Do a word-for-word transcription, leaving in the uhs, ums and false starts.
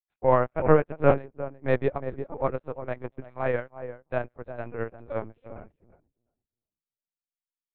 or maybe maybe what is the language higher higher than for standard and um,